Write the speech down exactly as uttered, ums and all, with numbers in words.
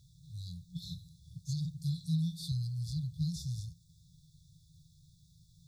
And, and, and also in these other places,